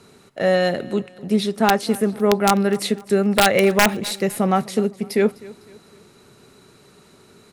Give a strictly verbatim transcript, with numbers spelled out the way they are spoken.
Ee, bu dijital çizim programları çıktığında eyvah işte sanatçılık bitiyor